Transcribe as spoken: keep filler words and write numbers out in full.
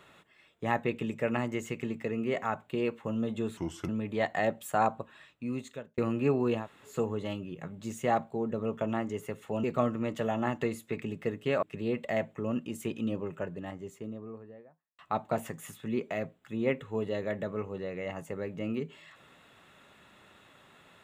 यहाँ पे क्लिक करना है। जैसे क्लिक करेंगे आपके फ़ोन में जो सोशल मीडिया ऐप्स आप यूज करते होंगे वो यहाँ शो हो जाएंगी। अब जिसे आपको डबल करना है, जैसे फ़ोन अकाउंट में चलाना है तो इस पर क्लिक करके क्रिएट ऐप क्लोन इसे इनेबल कर देना है। जैसे इनेबल हो जाएगा आपका सक्सेसफुली ऐप क्रिएट हो जाएगा, डबल हो जाएगा। यहाँ से बैठ जाएंगे।